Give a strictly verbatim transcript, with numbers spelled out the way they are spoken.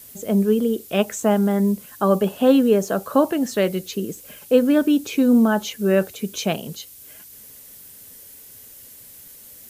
and really examine our behaviors or coping strategies, it will be too much work to change.